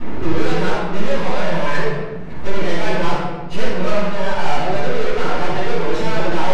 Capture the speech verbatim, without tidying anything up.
ดูนะครับในเรื่องของอาหารเป็นยังไงบ้างครับเช่นว่าเราจะเราจะมีหรือเปล่าในเรื่องของชาติเรา